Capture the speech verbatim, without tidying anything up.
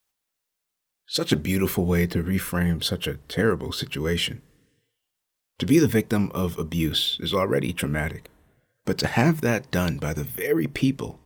Such a beautiful way to reframe such a terrible situation. To be the victim of abuse is already traumatic, but to have that done by the very people